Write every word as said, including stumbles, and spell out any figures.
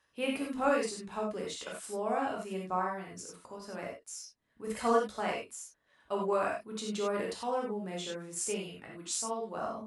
He had composed and published a flora of the environs of Courtoets, with coloured plates, a work which enjoyed a tolerable measure of esteem and which sold well.